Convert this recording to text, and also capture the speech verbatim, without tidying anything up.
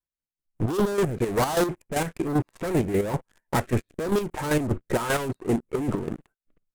Willard had arrived back in Sunnydale after spending time with Giles in England.